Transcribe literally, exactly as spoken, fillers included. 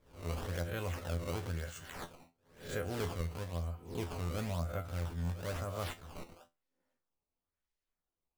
ja elostajan utelias. Se ulikoi kovaa, uskoi omaa takaisin, mutta ei saa vastata.